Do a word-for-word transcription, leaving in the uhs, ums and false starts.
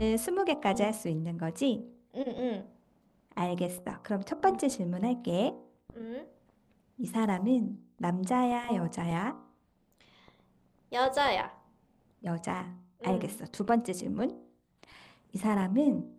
스무 개까지 할 수 있는 거지? 응, 응. 알겠어. 그럼 첫 번째 질문 할게. 응? 이 사람은 남자야, 여자야? 여자야. 여자. 응. 알겠어. 두 번째 질문. 이 사람은